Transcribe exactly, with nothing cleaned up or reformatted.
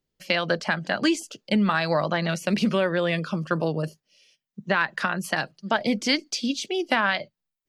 failed attempt, at least in my world. I know some people are really uncomfortable with that concept, but it did teach me that